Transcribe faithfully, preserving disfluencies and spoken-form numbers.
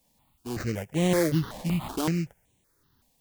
They'll say like, oh, we see some